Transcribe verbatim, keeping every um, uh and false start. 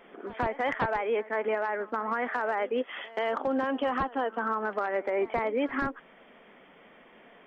سایت‌های خبری ایتالیا و روزنامه‌های خبری خوندم که حتی اتهام واردات جدید هم